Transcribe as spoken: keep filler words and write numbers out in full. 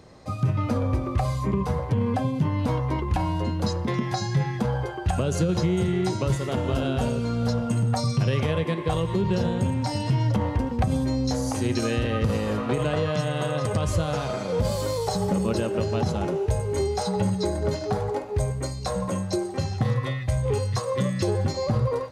Mas Yogi, Mas Rahmat, rekan-rekan Kawal Kuda, Sidwe, wilayah pasar, Pemuda Pasar.